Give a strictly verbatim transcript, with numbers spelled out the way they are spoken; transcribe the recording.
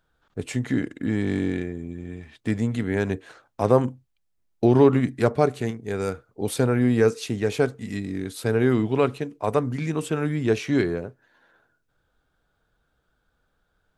E çünkü eee, dediğin gibi yani adam o rolü yaparken ya da o senaryoyu yaz, şey yaşar eee, senaryoyu uygularken adam bildiğin o senaryoyu yaşıyor ya.